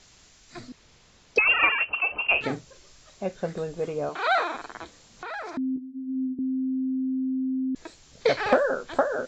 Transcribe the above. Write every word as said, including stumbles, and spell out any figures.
Actually, I'm doing video. The purr, purr.